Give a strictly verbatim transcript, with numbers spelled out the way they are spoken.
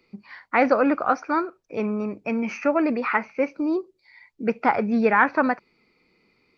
عايزة اقول لك اصلا ان ان الشغل بيحسسني بالتقدير. عارفة ما